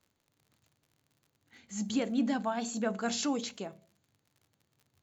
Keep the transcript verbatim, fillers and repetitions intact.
сбер не давай себя в горшочке